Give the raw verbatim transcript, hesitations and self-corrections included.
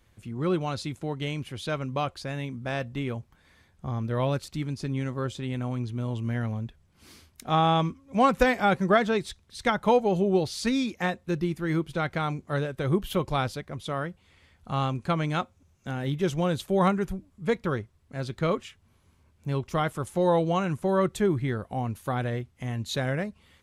If you really want to see four games for seven bucks, that ain't a bad deal. Um, they're all at Stevenson University in Owings Mills, Maryland. Um, I want to thank, uh, congratulate Scott Koval, who we'll see at the D three hoops dot com, or at the Hoopsville Classic, I'm sorry, um, coming up. Uh, he just won his four hundredth victory as a coach. He'll try for four oh one and four oh two here on Friday and Saturday.